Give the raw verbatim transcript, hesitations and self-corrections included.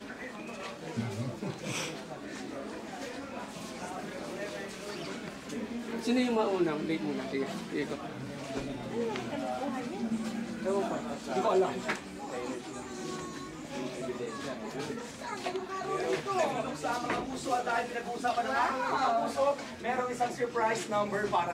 Sino yung maunang? Late muna. Sige, sige ko. Ewan pa. Hindi ko alam. Sa mga puso at dahil pinag-uusapan naman ang mga puso, merong isang surprise number para